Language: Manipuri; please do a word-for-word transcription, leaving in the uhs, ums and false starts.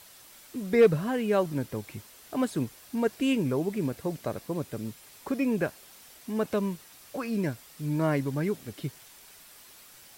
ꯕꯦꯚꯥꯔ ꯌꯥꯎꯗꯅ ꯇꯧꯈꯤ ꯑꯃꯁꯨꯡ ꯃꯇꯦꯡ ꯂꯧꯕꯒꯤ ꯃꯊꯧ ꯇꯥꯔꯛꯄ ꯃꯇꯝ ꯈꯨꯗꯤꯡꯗ ꯃꯇꯝ ꯀꯨꯏꯅ ꯉꯥꯏꯕ ꯃꯥꯌꯣꯛꯅꯈꯤ꯫